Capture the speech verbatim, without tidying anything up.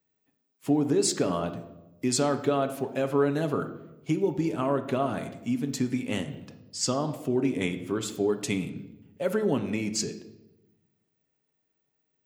For this God is our God forever and ever. He will be our guide even to the end. Psalm forty-eight, verse fourteen. Everyone needs it.